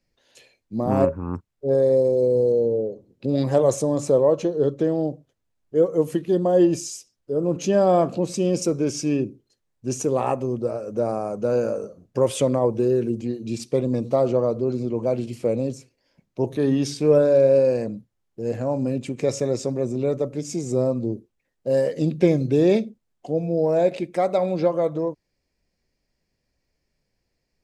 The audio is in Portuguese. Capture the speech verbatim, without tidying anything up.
Mas Uhum. é, com relação a Ancelotti, eu tenho, eu, eu fiquei mais, eu não tinha consciência desse, desse lado da, da, da profissional dele, de, de experimentar jogadores em lugares diferentes, porque isso é, é realmente o que a seleção brasileira está precisando, é entender como é que cada um jogador